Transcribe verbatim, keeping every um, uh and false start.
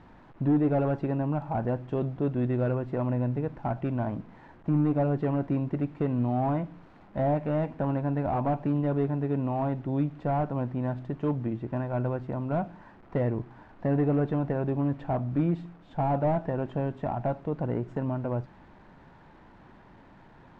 দুই দিয়ে কালো পাচ্ছি এখানে আমরা হাজার চোদ্দো, দুই দিয়ে কালো পাচ্ছি আমরা এখান থেকে থার্টি নাইন, তিন দিয়ে কালো পাচ্ছি আমরা তিন তিরিক্ষে নয়, এক এক, তার মানে এখান থেকে আবার তিন যাবে, এখান থেকে নয় দুই চার, তার মানে তিন আসছে চব্বিশ, এখানে কালো পাচ্ছি আমরা তেরো, তেরো দিয়ে কালো পাচ্ছি আমরা তেরো দুগুণে ছাব্বিশ, সাত আট, তেরো ছয় হচ্ছে আটাত্তর, তাহলে এক্স এর মানটা পাচ্ছি